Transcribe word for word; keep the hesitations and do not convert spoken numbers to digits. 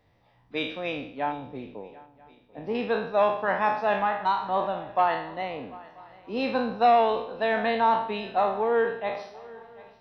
between young people. And even though perhaps I might not know them by name, even though there may not be a word expressed